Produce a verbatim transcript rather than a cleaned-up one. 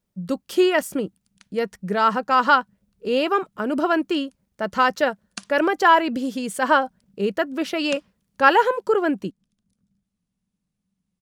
दुःखी अस्मि यत् ग्राहकाः एवम् अनुभवन्ति तथा च कर्मचारिभिः सह एतद्विषये कलहं कुर्वन्ति।